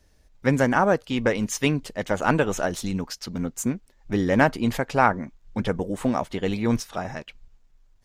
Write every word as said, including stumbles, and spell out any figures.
Wenn sein Arbeitgeber ihn zwingt, etwas anderes als Linux zu benutzen, will Lennart ihn verklagen, unter Berufung auf die Religionsfreiheit.